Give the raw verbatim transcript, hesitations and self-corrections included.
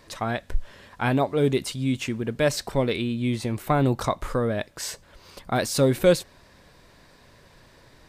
type and upload it to YouTube with the best quality using Final Cut Pro X. Alright, so first